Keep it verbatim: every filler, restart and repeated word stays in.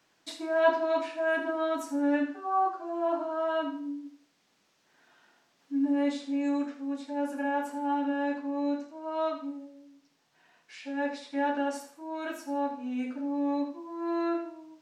Światło przed nocem nogami, myśli uczucia zwracamy ku Tobie, Wszechświata Stwórco i Królu.